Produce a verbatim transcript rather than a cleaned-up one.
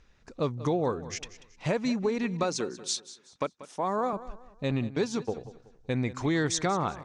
of gorged, heavy-weighted buzzards, but far up and invisible in the clear sky.